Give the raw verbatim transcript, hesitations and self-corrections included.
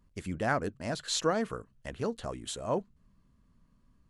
If you doubt it, ask Stryver, and he'll tell you so.